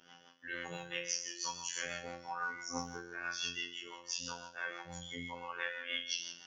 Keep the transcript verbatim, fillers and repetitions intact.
Le complexe du sanctuaire comprend un exemple de la architecture occidentale construit pendant l'ère Meiji.